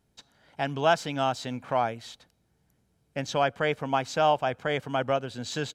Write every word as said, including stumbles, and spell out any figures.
and blessing us in Christ. And so I pray for myself, I pray for my brothers and sisters,